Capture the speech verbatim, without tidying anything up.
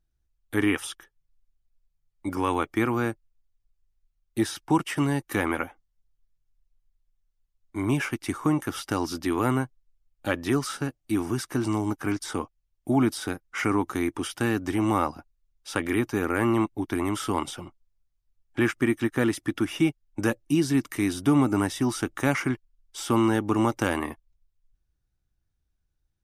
Ревск. Глава первая. Испорченная камера. Миша тихонько встал с дивана, оделся и выскользнул на крыльцо. Улица, широкая и пустая, дремала, согретая ранним утренним солнцем. Лишь перекликались петухи, да изредка из дома доносился кашель, сонное бормотание.